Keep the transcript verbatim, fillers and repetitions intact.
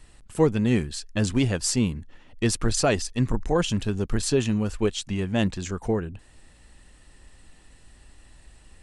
For the news, as we have seen, is precise in proportion to the precision with which the event is recorded.